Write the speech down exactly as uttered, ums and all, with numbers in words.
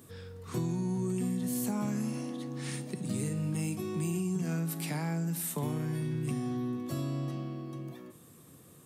Who would have thought that you'd make me love California?